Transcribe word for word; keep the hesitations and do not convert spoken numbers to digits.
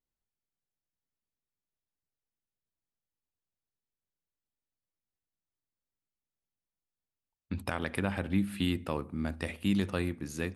انت على كده حريف فيه. طيب ما تحكي لي طيب ازاي